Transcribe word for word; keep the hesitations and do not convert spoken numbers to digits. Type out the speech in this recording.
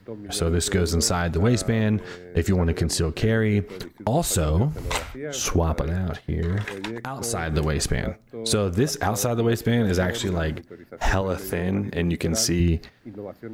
So this goes inside the waistband if you want to conceal carry. Also, swap it out here, outside the waistband. So this outside the waistband is actually like hella thin, and you can see